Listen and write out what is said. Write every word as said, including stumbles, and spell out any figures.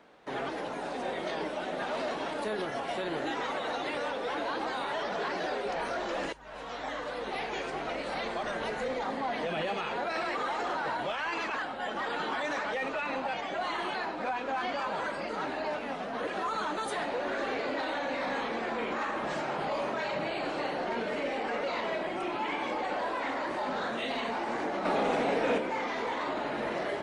சரி மேடம் சரி மேடம் ஏமா ஏமா வாங்கம்மா எங்க வாங்க வாங்க வாங்க